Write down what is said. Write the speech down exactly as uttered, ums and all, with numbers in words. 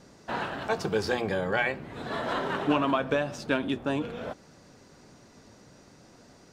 That's a Bazinga, right? One of my best, don't you think?